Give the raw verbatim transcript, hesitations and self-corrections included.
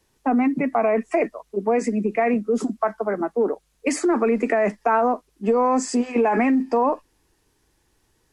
para el feto, y puede significar incluso un parto prematuro. Es una política de Estado. Yo sí lamento